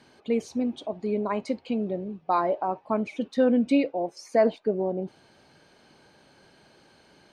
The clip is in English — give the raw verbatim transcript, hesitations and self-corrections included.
replacement of the United Kingdom by a confraternity of self-governing